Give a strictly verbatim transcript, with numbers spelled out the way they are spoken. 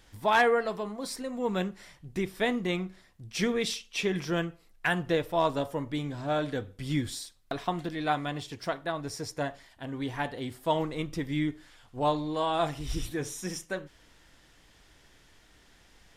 viral of a Muslim woman defending Jewish children and their father from being hurled abuse. Alhamdulillah, I managed to track down the sister and we had a phone interview. Wallahi, the sister...